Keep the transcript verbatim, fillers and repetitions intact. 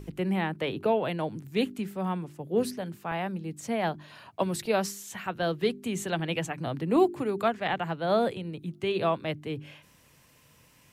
at den her dag i går er enormt vigtig for ham, og for Rusland fejrer militæret, og måske også har været vigtig, selvom han ikke har sagt noget om det nu, kunne det jo godt være, at der har været en idé om, at det